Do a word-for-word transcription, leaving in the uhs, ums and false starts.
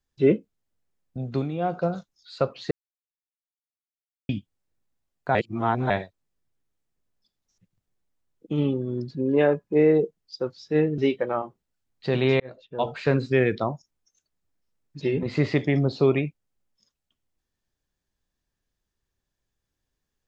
जी। दुनिया का सबसे का मान है। हम्म दुनिया के सबसे नदी का नाम। चलिए अच्छा। ऑप्शंस दे देता हूँ। जी। मिसिसिपी, मसूरी,